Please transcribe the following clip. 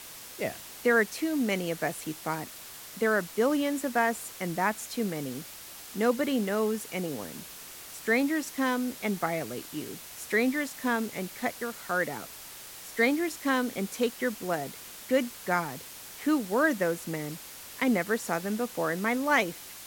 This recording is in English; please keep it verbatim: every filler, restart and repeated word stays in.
Yeah. There are too many of us, he thought. There are billions of us, and that's too many. Nobody knows anyone. Strangers come and violate you. Strangers come and cut your heart out. Strangers come and take your blood. Good God, who were those men? I never saw them before in my life.